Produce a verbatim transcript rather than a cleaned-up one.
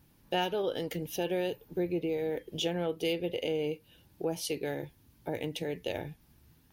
Battle and Confederate Brigadier General David A. Weisiger are interred there.